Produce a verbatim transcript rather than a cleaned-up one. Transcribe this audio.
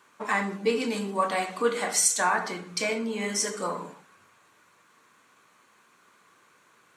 I'm beginning what I could have started ten years ago.